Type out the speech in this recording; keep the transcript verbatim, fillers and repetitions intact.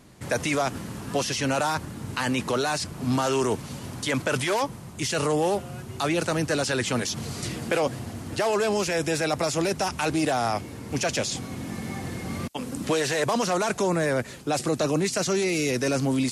expectativa posesionará a Nicolás Maduro, quien perdió y se robó abiertamente las elecciones. Pero ya volvemos eh, desde la plazoleta. Alvira, muchachas. Pues eh, vamos a hablar con eh, las protagonistas hoy eh, de las movilizaciones.